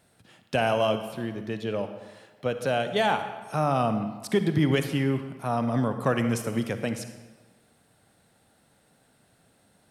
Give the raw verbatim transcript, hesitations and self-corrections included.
dialogue through the digital. But uh, yeah, um, it's good to be with you. Um, I'm recording this the week of Thanksgiving.